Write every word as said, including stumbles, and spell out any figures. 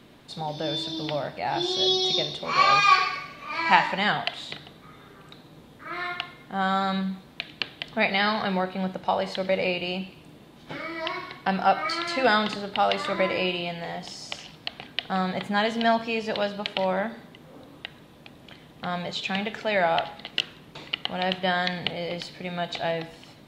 small dose of the lauric acid to get a total of half an ounce. Um, right now I'm working with the polysorbate eighty. I'm up to two ounces of polysorbate eighty in this. Um, it's not as milky as it was before. Um, it's trying to clear up. What I've done is pretty much I've